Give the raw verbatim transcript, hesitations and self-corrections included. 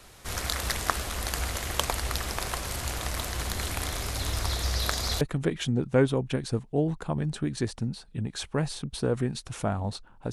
The conviction that those objects have all come into existence in express subservience to fowls has